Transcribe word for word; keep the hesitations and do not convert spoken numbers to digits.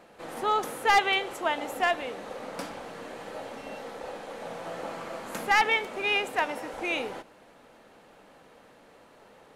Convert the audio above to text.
So seven twenty-seven. seven three seventy-three.